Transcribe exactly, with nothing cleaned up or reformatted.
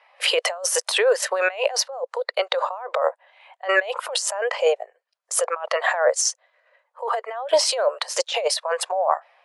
If he tells the truth, we may as well put into harbor and make for Sandhaven, said Martin Harris, who had now resumed the chase once more.